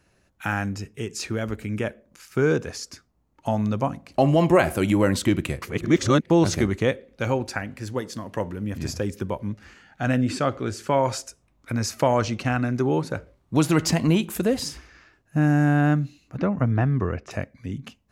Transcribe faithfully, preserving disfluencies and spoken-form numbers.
and it's whoever can get furthest on the bike. On one breath, or are you wearing scuba kit? Full okay. scuba kit, the whole tank, because weight's not a problem. You have yeah. to stay to the bottom. And then you cycle as fast and as far as you can underwater. Was there a technique for this? Um, I don't remember a technique.